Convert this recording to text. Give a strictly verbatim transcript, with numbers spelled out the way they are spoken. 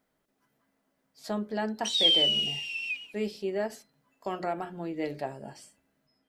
Son plantas perennes, rígidas, con ramas muy delgadas.